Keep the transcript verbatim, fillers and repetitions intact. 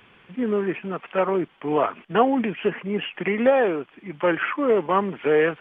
двинулись на второй план. На улицах не стреляют, и большое вам за это